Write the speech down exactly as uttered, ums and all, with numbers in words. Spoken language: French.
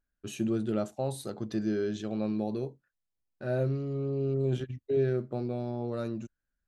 au sud-ouest de la France, à côté de Girondins de Bordeaux. Euh, j'ai joué pendant voilà, une douzaine